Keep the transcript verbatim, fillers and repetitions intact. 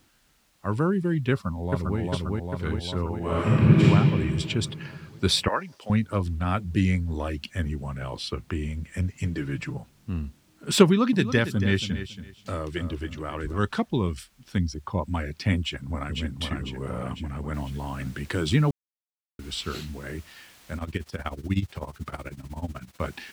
are very, very different in a lot different, of ways. A lot of ways. So uh, individuality is just the starting point of not being like anyone else, of being an individual. Hmm. So if we look at the look definition, at the definition of individuality, there were a couple of things that caught my attention when I went to uh, when I went online, because, you know, a certain way, and I'll get to how we talk about it in a moment. But